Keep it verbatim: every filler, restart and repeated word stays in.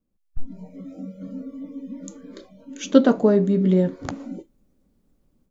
что такое библия